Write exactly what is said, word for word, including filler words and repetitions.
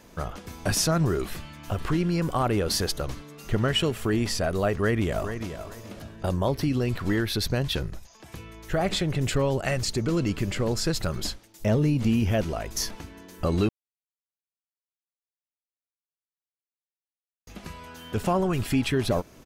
A sunroof, a premium audio system, commercial-free satellite radio, radio, a multi-link rear suspension, traction control and stability control systems, L E D headlights, aluminum. The following features are